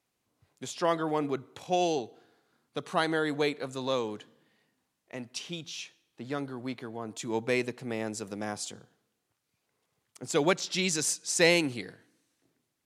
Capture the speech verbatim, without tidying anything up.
The stronger one would pull the primary weight of the load and teach the younger, weaker one to obey the commands of the master. And so what's Jesus saying here?